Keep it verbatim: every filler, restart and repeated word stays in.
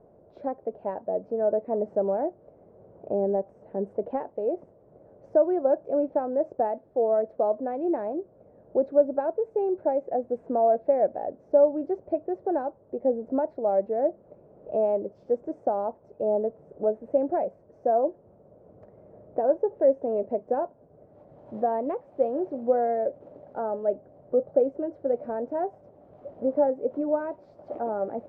check the cat beds. You know, they're kind of similar, and that's hence the cat face. So we looked and we found this bed for twelve ninety-nine, which was about the same price as the smaller Farah bed. So we just picked this one up because it's much larger and it's just as soft, and it was the same price. So that was the first thing we picked up. The next things were um, like replacements for the contest, because if you watched, um, I